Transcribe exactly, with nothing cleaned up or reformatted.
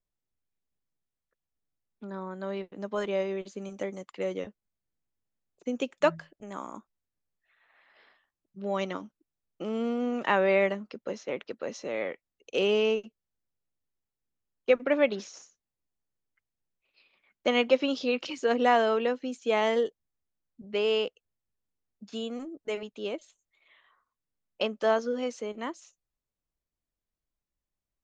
No, no, vi- no podría vivir sin internet, creo yo. ¿Sin TikTok? No. Bueno, mm, a ver, ¿qué puede ser? ¿Qué puede ser? Eh, ¿qué preferís? ¿Tener que fingir que sos la doble oficial de Jin de B T S en todas sus escenas